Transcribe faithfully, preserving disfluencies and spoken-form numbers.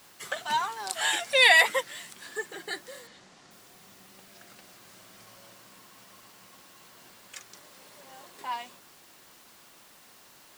I don't know. Here. Hi.